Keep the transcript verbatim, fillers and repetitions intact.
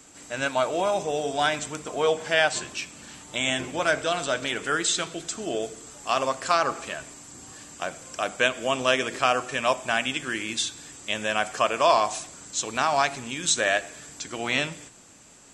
and then my oil hole aligns with the oil passage. And what I've done is I've made a very simple tool out of a cotter pin. I've, I've bent one leg of the cotter pin up ninety degrees, and then I've cut it off. So now I can use that to go in